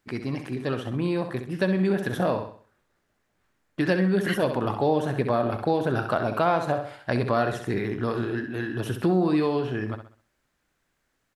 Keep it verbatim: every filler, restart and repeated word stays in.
que tienes que irte a los amigos, que yo también vivo estresado. Yo también vivo estresado por las cosas, hay que pagar las cosas, la, ca- la casa, hay que pagar este, lo- el- los estudios. eh,